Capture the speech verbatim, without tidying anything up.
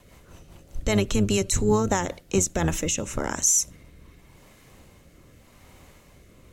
then it can be a tool that is beneficial for us.